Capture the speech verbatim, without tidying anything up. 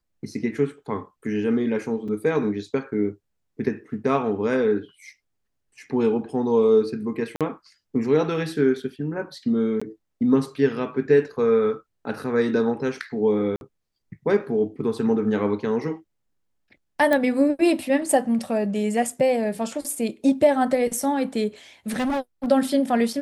Et c'est quelque chose, enfin, que j'ai jamais eu la chance de faire. Donc j'espère que peut-être plus tard, en vrai, euh, je, je pourrais reprendre euh, cette vocation-là. Donc je regarderai ce, ce film-là parce qu'il me, il m'inspirera peut-être euh, à travailler davantage pour, euh, ouais, pour potentiellement devenir avocat un jour. Ah non, mais oui, oui, et puis même ça te montre euh, des aspects, euh, enfin je trouve que c'est hyper intéressant et t'es vraiment dans le film, enfin le film